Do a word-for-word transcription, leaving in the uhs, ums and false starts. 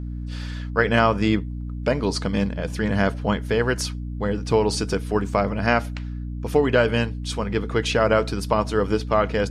Right now, the Bengals come in at three and a half point favorites, where the total sits at forty-five and a half. Before we dive in, just want to give a quick shout out to the sponsor of this podcast,